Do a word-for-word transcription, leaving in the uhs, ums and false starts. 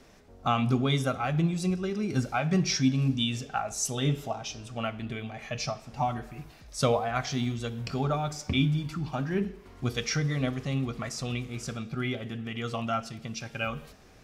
Um, the ways that I've been using it lately is I've been treating these as slave flashes when I've been doing my headshot photography. So I actually use a Godox A D two hundred with a trigger and everything with my Sony A seven three. I did videos on that, so you can check it out.